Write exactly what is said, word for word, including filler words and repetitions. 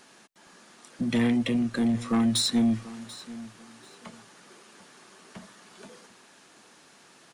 Danton confronts him.